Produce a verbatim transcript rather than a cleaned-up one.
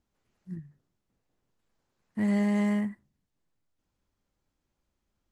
うん。へえ。